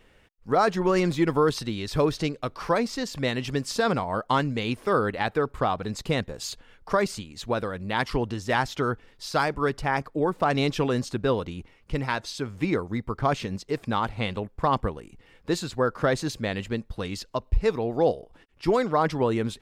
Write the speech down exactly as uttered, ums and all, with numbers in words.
Roger Williams University is hosting a crisis management seminar on May third at their Providence campus. Crises, whether a natural disaster, cyber attack, or financial instability, can have severe repercussions if not handled properly. This is where crisis management plays a pivotal role. Join Roger Williams